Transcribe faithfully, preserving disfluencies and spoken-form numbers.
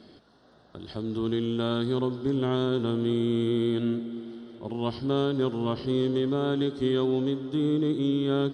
الحمد لله رب العالمين الرحمن الرحيم مالك يوم الدين إياك